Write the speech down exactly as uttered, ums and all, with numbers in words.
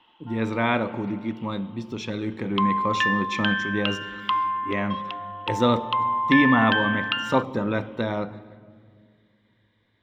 Ugye ez rárakódik, itt majd biztos előkerül még hasonló, hogy sajnos ugye ez ilyen, ezzel a témával, meg szakterülettel